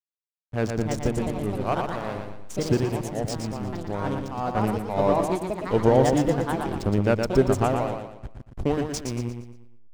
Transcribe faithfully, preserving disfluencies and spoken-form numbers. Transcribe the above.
has been spending his lot of time sitting in all seasons playing hunting pods. Overall season, I mean, that's been the highlight. Quarantine